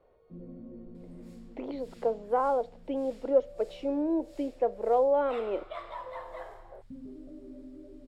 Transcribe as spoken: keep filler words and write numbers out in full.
Ты же сказала, что ты не врешь. Почему ты соврала мне?